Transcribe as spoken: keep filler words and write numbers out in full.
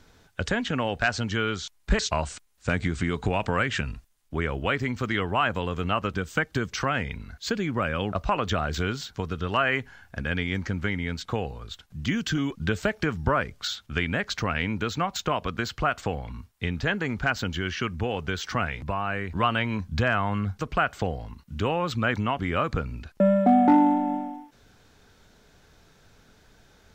Attention all passengers, piss off. Thank you for your cooperation. We are waiting for the arrival of another defective train. City Rail apologises for the delay and any inconvenience caused. Due to defective brakes, the next train does not stop at this platform. Intending passengers should board this train by running down the platform. Doors may not be opened.